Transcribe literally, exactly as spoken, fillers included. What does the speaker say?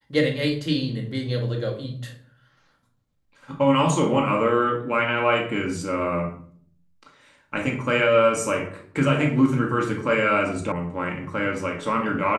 getting eighteen and being able to go eat. Oh, and also one other line I like is uh, I think Clea is like because I think Luthen refers to Clea as his daughter at one point, and Clea's like, "So I'm your daughter."